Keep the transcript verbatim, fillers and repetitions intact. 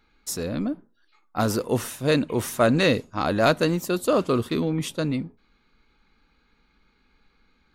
אז אופן, אופני העלאת הניצוצות הולכים ומשתנים.